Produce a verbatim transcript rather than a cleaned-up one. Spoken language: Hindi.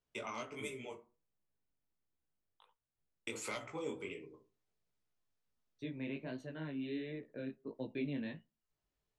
ये आर्ट में इमोट एक फैक्ट हुआ या ओपिनियन हुआ? जी मेरे ख्याल से ना ये एक ओपिनियन है।